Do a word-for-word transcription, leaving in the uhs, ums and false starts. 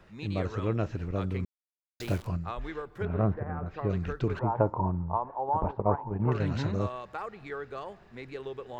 en Barcelona celebrando una, con una gran celebración litúrgica con la pastoral juvenil en la Sagrada.